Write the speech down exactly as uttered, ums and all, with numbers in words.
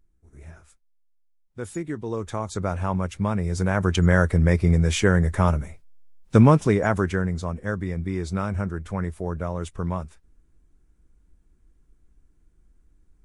we have. The figure below talks about how much money is an average American making in this sharing economy. The monthly average earnings on Airbnb is nine hundred twenty-four dollars per month.